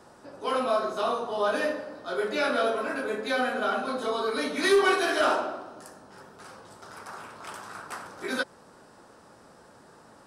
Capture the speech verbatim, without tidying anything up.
கோடம்பாக்கு சாவுக்கு போவாரு, வெட்டியான் வேலை பண்ணிட்டு வெட்டியான் என்ற அன்பன் சகோதரர்களை இழிவுபடுத்திருக்கிறார்.